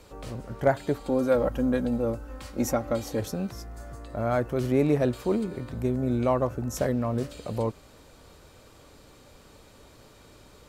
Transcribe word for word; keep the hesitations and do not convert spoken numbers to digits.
um, attractive course I have attended in the E S A C A sessions. Uh, it was really helpful. It gave me a lot of inside knowledge about